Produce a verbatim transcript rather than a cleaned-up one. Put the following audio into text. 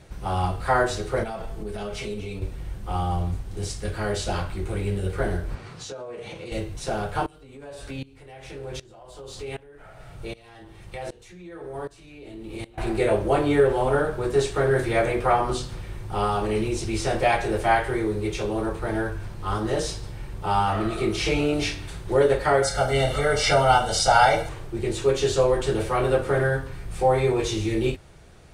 uh, cards to print up without changing um, this, the card stock you're putting into the printer. So it, it uh, comes with a U S B connection, which is also standard, and it has a two-year warranty, and, and you can get a one-year loaner with this printer if you have any problems, um, and it needs to be sent back to the factory. We can get you a loaner printer on this, um, and you can change where the cards come in. Here it's shown on the side. We can switch this over to the front of the printer for you, which is unique.